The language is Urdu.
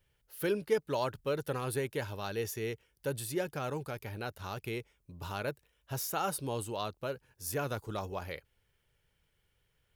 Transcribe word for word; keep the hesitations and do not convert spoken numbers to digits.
فلم کے پلاٹ پر تنازعہ کے حوالے سے تجزیہ کاروں کا کہنا تھا کہ بھارت حساس موضوعات پر زیادہ کھلا ہوا ہے۔